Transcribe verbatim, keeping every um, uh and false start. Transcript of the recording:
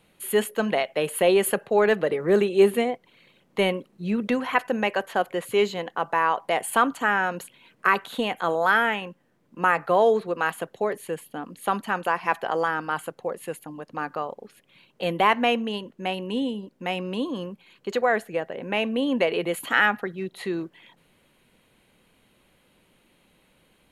system that they say is supportive, but it really isn't, then you do have to make a tough decision about that. Sometimes I can't align my goals with my support system. Sometimes I have to align my support system with my goals. And that may mean, may mean, may mean, get your words together. It may mean that it is time for you to